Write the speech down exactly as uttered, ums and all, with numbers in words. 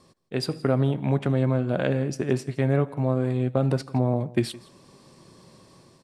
Eso, pero a mí mucho me llama la- ese, ese género como de bandas como de